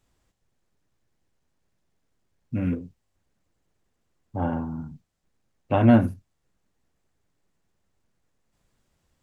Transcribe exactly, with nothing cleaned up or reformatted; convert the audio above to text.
음. 아, 나는